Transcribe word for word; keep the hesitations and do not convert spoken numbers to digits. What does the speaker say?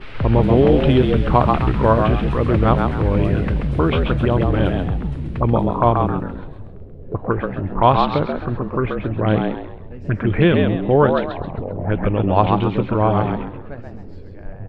From of old he has been taught to regard his brother Mountjoy as the first of young men among commoners, the first in prospect and the first in right, and to him Florence had been allotted as a bride.